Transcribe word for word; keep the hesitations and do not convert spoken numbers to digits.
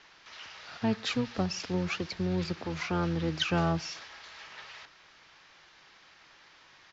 хочу послушать музыку в жанре джаз